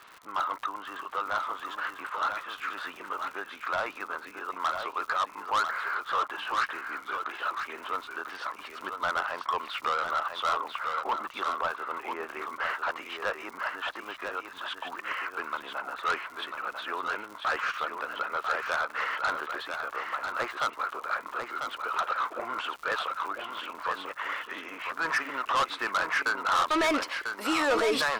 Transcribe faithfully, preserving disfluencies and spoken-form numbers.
Machen tun sie es oder lassen sie es. Die Frage ist für sie immer wieder die gleiche. Wenn sie ihren Mann zurückhaben wollen, sollte es so still wie möglich abgehen. Sonst wird es nichts mit meiner Einkommenssteuernachzahlung und mit ihrem weiteren Eheleben. Hatte ich da eben eine Stimme gehört, ist es gut. Wenn man in einer solchen Situation einen Beistand an seiner Seite hat, handelt es sich dabei um einen Rechtsanwalt oder einen Rechtsberater. Umso besser grüßen Sie ihn von mir. Ich wünsche Ihnen trotzdem einen schönen Abend. Moment, wie höre ich? Nein,